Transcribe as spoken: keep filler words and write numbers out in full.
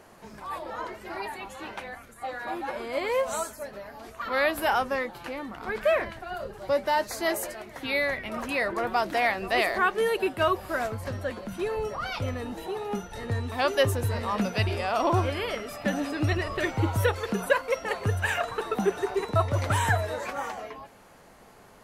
three sixty, Sarah. It is? Where's the other camera? Right there. But that's just here and here. What about there and there? It's probably like a GoPro, so it's like phew, and then phew, and then phew. I hope this isn't on the video. It is, because it's a minute thirty-seven seconds of video.